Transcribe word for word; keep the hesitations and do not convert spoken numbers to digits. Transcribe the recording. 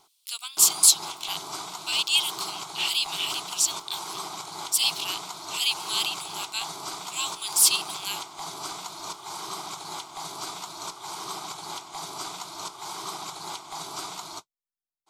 गोबांसिन सुबुंफ्रा बायदि रोखोम हारि माहारिफोरजों आबुं, जायफ्रा हारिमुआरि नङाबा राव मोनसे नङा।